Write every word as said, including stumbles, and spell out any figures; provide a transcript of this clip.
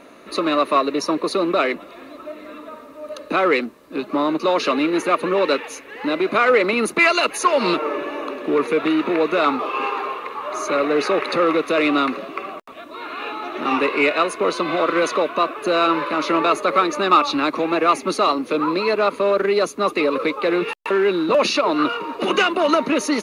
som i alla fall. Det blir Sonko Sundberg. Perry utmanar mot Larsson in i straffområdet. Nebby Perry med inspelet som går förbi både Sellers och Turgut där inne. Men det är Elfsborg som har skapat eh, kanske de bästa chanserna i matchen. Här kommer Rasmus Alm för mera för gästernas del. Skickar ut för Larsson. Och den bollen precis